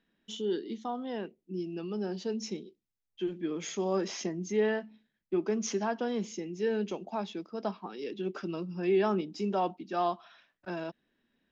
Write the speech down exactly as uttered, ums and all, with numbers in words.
是一方面你能不能申请，就是比如说衔接有跟其他专业衔接的那种跨学科的行业，就是可能可以让你进到比较呃